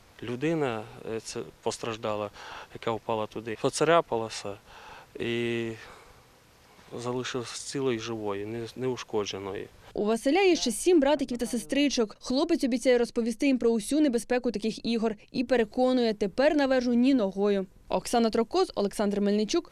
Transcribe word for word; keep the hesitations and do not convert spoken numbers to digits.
Людина це постраждала, яка впала туди, поцарапалася і залишилася цілою, живою, неушкодженою. У Василя є ще сім братиків та сестричок. Хлопець обіцяє розповісти їм про усю небезпеку таких ігор і переконує, тепер на вежу ні ногою. Оксана Трокоз, Олександр Мельничук,